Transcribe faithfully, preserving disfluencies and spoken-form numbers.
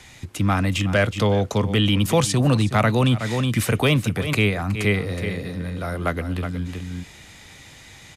settimane Gilberto Corbellini, forse uno dei paragoni più frequenti, perché anche eh, la, la, la, la